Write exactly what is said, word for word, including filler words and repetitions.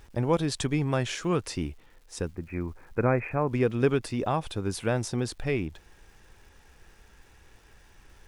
"And what is to be my surety," said the Jew, "that I shall be at liberty after this ransom is paid?"